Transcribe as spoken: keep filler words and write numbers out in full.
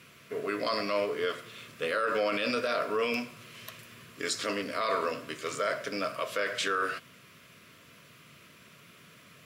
But we want to know if the air going into that room is coming out of room, because that can affect your